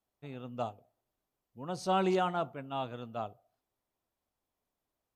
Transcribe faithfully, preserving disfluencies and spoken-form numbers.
இருந்தால், குணசாலியான பெண்ணாக இருந்தால்